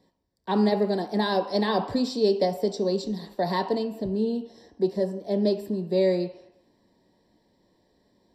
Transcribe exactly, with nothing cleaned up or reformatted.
I'm never gonna, and I and I appreciate that situation for happening to me, because it makes me very